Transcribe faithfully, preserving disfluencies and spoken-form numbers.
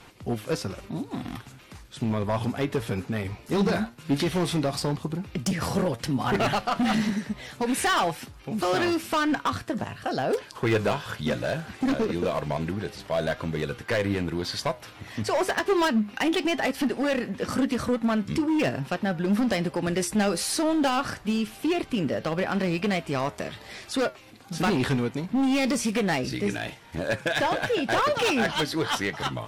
Of is hulle? Mm. Dis maar wag om uit te vind, nee. Hilde, mm. weet jy vir ons vandag saamgebring? Die grotman. Homself. Wilru van Agterberg, hallo. Goeiedag julle. uh, Hilde Armando, dit is baie lekker om by julle te kuier in Rosestad. So ons, ek wil maar eintlik net uitvind oor Groet die Grootman twee, hmm. wat nou Bloemfontein toe kom, en dis nou Sondag die veertiende, daar by die Andre Hegeney Theater. So, is dit nie genoot nie? Nee, dis Hegeney. Dis Hegeney. Dankie, dankie. Ek was ook seker maar.